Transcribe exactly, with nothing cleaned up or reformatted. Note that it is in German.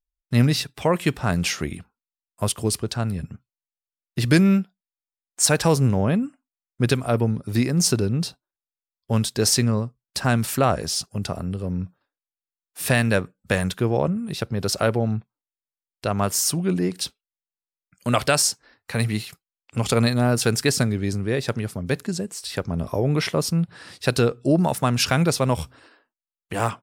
nämlich Porcupine Tree aus Großbritannien. Ich bin zweitausendneun mit dem Album The Incident und der Single Time Flies unter anderem Fan der Band geworden. Ich habe mir das Album damals zugelegt und auch das kann ich mich noch daran erinnern, als wenn es gestern gewesen wäre. Ich habe mich auf mein Bett gesetzt, ich habe meine Augen geschlossen. Ich hatte oben auf meinem Schrank, das war noch, ja,